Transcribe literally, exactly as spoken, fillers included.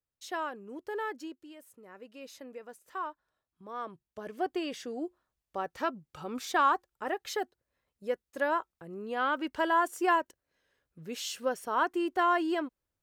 एषा नूतना G P S navigation व्यवस्था मां पर्वतेषु पथभंशात् अरक्षत्, यत्र अन्या विफला स्यात्। विश्वासातीता इयम्!